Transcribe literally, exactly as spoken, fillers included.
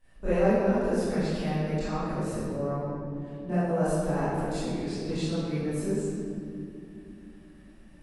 But I like one of those French candidate tacos in Laurel, nonetheless bad for two years additional grievances.